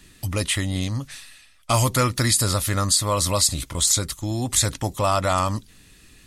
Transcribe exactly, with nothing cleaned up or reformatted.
oblečením a hotel, který jste zafinancoval z vlastních prostředků, předpokládám,